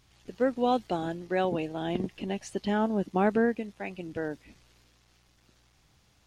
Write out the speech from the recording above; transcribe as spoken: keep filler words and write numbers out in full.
The Burgwaldbahn railway line connects the town with Marburg and Frankenberg.